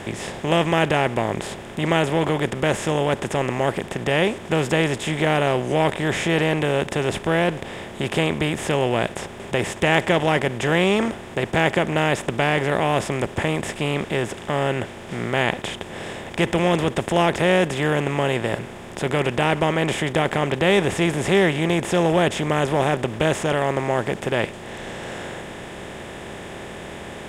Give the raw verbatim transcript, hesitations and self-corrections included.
Love my dive bombs. You might as well go get the best silhouette that's on the market today. Those days that you gotta walk your shit into to the spread, you can't beat silhouettes. They stack up like a dream. They pack up nice. The bags are awesome. The paint scheme is unmatched. Get the ones with the flocked heads, you're in the money then. So go to dive bomb industries dot com today. The season's here. You need silhouettes. You might as well have the best that are on the market today.